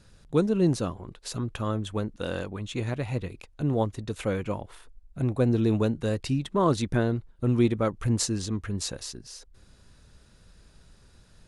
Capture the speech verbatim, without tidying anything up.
Gwendolyn's aunt sometimes went there when she had a headache and wanted to throw it off, and Gwendolyn went there to eat marzipan and read about princes and princesses.